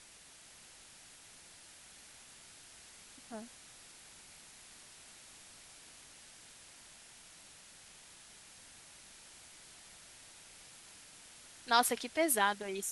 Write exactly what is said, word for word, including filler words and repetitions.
Uhum. Nossa, que pesado isso.